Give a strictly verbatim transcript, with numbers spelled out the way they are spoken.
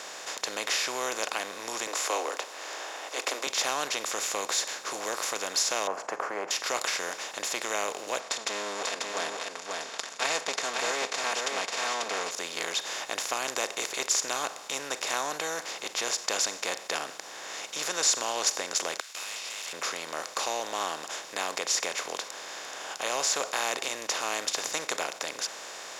to make sure that I'm moving forward. It can be challenging for folks who work for themselves to create structure and figure out what to do and when and when. I have become very attached to my calendar over the years and find that if it's not in the calendar, it just doesn't get done. Even the smallest things like shaving cream or call mom now get scheduled. I also add in times to think about things.